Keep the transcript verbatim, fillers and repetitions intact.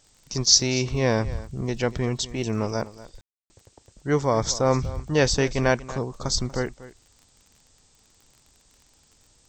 you can see, yeah, you can get jumping speed and all that. Real fast. Um, yeah, so you can add custom per